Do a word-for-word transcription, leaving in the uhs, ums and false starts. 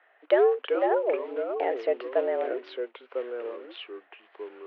Don't know, answered the miller.